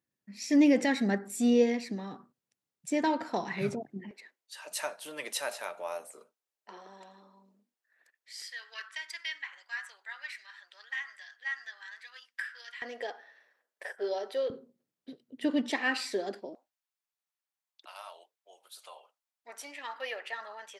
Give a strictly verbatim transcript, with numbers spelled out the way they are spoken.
是那个叫什么街什么街道口还是叫什么来着？恰恰就是那个恰恰瓜子。哦，是我在这边买的瓜子，我不知道为什么很多烂的，烂的完了之后一磕，它那个壳就就会扎舌头。啊，我我不知道。我经常会有这样的问题，